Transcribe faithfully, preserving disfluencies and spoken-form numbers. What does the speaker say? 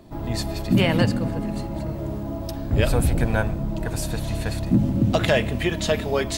Use fifty fifty. Yeah, let's go for the fifty fifty. Yeah. So if you can um, give us fifty fifty. Okay, computer take away